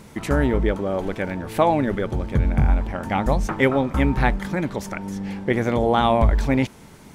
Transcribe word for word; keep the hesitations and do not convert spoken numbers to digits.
future, you'll be able to look at it on your phone, you'll be able to look at it on a pair of goggles. It will impact clinical studies because it'll allow a clinician